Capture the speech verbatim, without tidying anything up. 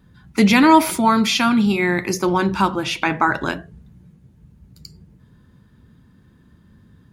The general form shown here is the one published by Bartlett.